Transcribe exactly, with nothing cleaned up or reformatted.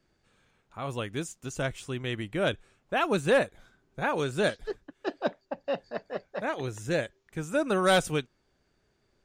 I was like, this this actually may be good. That was it. That was it. That was it. Because then the rest would...